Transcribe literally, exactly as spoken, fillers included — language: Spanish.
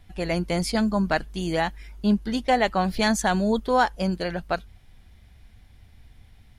que la intención compartida implica la confianza mutua entre los participantes.